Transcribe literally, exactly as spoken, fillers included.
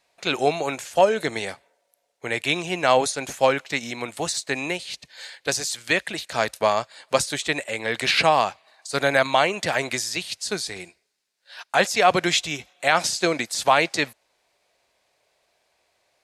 um und folge mir. Und er ging hinaus und folgte ihm und wusste nicht, dass es Wirklichkeit war, was durch den Engel geschah, sondern er meinte, ein Gesicht zu sehen. Als sie aber durch die erste und die zweite